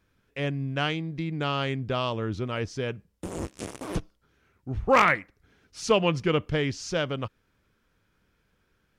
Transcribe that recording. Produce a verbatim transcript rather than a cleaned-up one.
ninety-nine dollars. And I said, right, someone's going to pay seven